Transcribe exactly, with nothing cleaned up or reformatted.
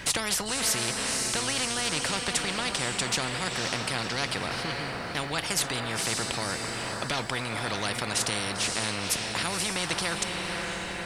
Stars Lucy, the leading lady caught between my character John Harker and Count Dracula. Now, what has been your favorite part about bringing her to life on the stage, and how have you made the character...